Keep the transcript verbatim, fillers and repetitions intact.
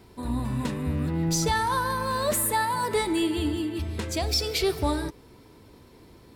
潇洒的你将心事化